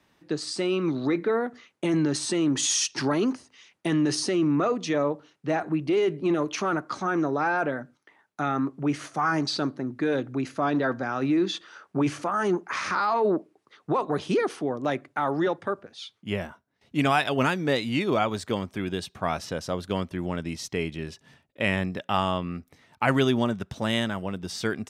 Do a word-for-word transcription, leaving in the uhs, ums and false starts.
the same rigor and the same strength and the same mojo that we did, you know, trying to climb the ladder. Um, we find something good. We find our values. We find how, what we're here for, like our real purpose. Yeah. You know, I, when I met you, I was going through this process. I was going through one of these stages, and um, I really wanted the plan. I wanted the certainty.